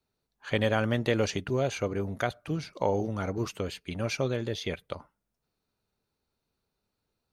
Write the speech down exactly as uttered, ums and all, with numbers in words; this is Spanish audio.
Generalmente lo sitúa sobre un cactus o un arbusto espinoso del desierto.